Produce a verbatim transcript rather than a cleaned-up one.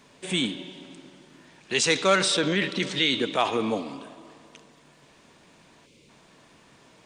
Les écoles se multiplient de par le monde.